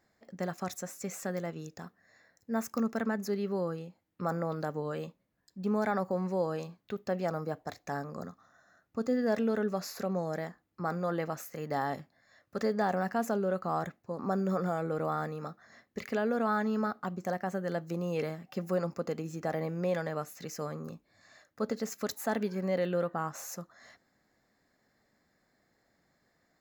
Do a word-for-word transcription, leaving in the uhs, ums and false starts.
della forza stessa della vita. Nascono per mezzo di voi, ma non da voi. Dimorano con voi, tuttavia non vi appartengono. Potete dar loro il vostro amore, ma non le vostre idee. Potete dare una casa al loro corpo, ma non alla loro anima, perché la loro anima abita la casa dell'avvenire, che voi non potete visitare nemmeno nei vostri sogni. Potete sforzarvi di tenere il loro passo,